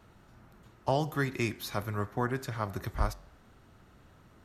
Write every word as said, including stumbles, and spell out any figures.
All great apes have been reported to have the capacity